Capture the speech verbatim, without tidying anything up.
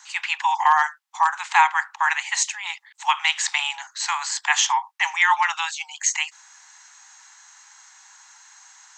Q people are part of the fabric, part of the history of what makes Maine so special. And we are one of those unique states.